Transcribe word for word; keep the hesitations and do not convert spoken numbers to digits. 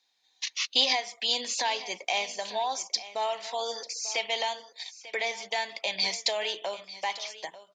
He has been cited as the most powerful civilian president in history of Pakistan.